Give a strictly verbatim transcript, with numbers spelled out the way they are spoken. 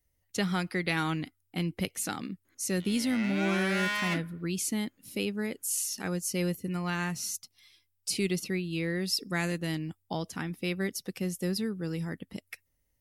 to hunker down and pick some. So these are more kind of recent favorites, I would say within the last two to three years rather than all-time favorites, because those are really hard to pick.